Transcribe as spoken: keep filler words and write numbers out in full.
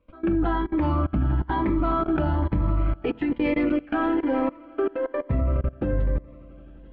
I'm bongo, I'm bongo. They drink it in the Congo.